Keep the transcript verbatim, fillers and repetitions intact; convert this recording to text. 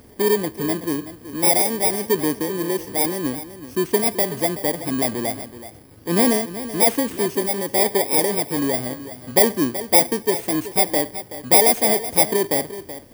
पूर्व मुख्यमंत्री नारायण राणे के बेटे नीलेश राणे ने शिवसेना पर जमकर हमला बोला है। उन्होंने न सिर्फ शिवसेना नेताओं पर आरोप लगाया है, बल्कि पार्टी के संस्थापक बाला साहेब ठाकरे पर